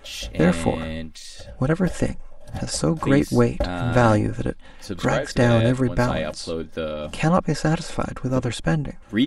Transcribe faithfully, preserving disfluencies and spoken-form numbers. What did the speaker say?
Therefore, whatever thing has so great weight and value that it drags down every balance cannot be satisfied with other spending.